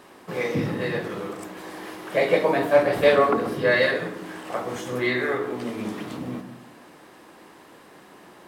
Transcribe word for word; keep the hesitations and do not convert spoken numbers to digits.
Eh, eh, que hay que comenzar de cero, decía él, a construir un,